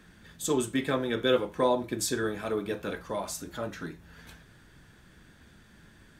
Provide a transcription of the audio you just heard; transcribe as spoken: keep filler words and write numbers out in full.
So it was becoming a bit of a problem considering how do we get that across the country.